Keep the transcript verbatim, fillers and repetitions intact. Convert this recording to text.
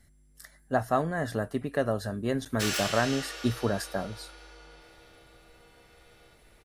La fauna és la típica dels ambients mediterranis i forestals.